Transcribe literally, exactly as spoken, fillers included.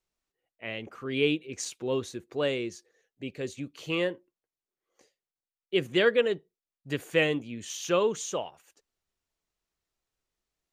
and create explosive plays, because you can't, if they're going to defend you so soft,